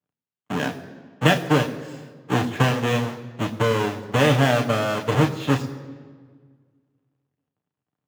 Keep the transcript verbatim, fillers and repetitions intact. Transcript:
Yeah. Netflix is trending because they have uh, the hits just